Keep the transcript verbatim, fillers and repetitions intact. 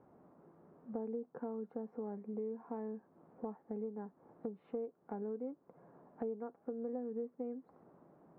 Balikaw Jaswal, Liu Hai Wasalina, and Sheikh Alauddin. Are you not familiar with these names?